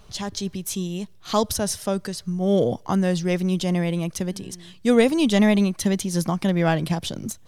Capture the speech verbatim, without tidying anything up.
ChatGPT helps us focus more on those revenue generating activities. Mm. Your revenue generating activities is not going to be writing captions.